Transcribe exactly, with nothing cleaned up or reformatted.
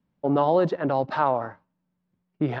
all knowledge and all power.